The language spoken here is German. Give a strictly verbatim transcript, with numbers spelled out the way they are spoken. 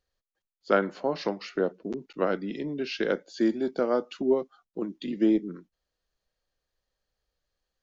Sein Forschungsschwerpunkt war die indische Erzählliteratur und die Veden.